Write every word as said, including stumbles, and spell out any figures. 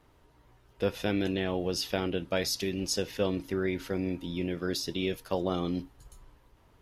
The Feminale was founded by students of film theory from the University of Cologne.